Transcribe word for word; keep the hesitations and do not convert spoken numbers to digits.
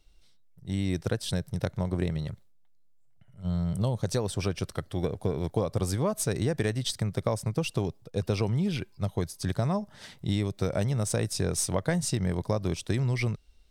и тратишь на это не так много времени. Но хотелось уже что-то как-то куда-то развиваться, и я периодически натыкался на то, что вот этажом ниже находится телеканал, и вот они на сайте с вакансиями выкладывают, что им нужен